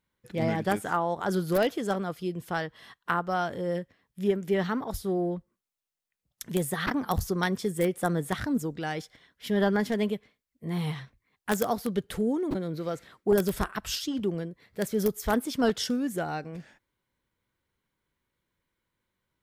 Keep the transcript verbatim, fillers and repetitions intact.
Ja, ja, das ist. Auch. Also solche Sachen auf jeden Fall. Aber äh, wir, wir haben auch so, wir sagen auch so manche seltsame Sachen so gleich. Ich mir dann manchmal denke, naja, also auch so Betonungen und sowas oder so Verabschiedungen, dass wir so zwanzig Mal Tschö sagen.